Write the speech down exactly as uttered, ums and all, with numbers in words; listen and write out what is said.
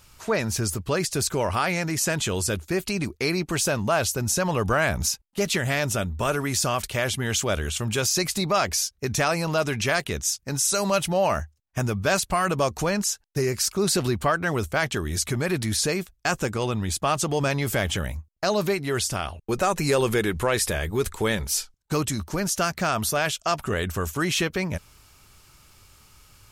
Quince is the place to score high-end essentials at fifty to eighty percent less than similar brands. Get your hands on buttery soft cashmere sweaters from just sixty bucks, Italian leather jackets, and so much more. And the best part about Quince, they exclusively partner with factories committed to safe, ethical, and responsible manufacturing. Elevate your style without the elevated price tag with Quince. Go to quince.com slash upgrade for free shipping.